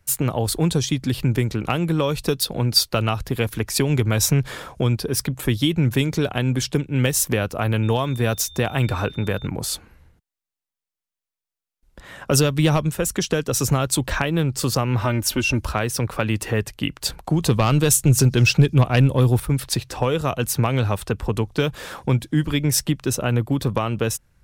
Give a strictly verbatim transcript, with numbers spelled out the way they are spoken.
aus unterschiedlichen Winkeln angeleuchtet und danach die Reflexion gemessen. Und es gibt für jeden Winkel einen bestimmten Messwert, einen Normwert, der eingehalten werden muss. Also wir haben festgestellt, dass es nahezu keinen Zusammenhang zwischen Preis und Qualität gibt. Gute Warnwesten sind im Schnitt nur ein Euro fünfzig teurer als mangelhafte Produkte. Und übrigens gibt es eine gute Warnweste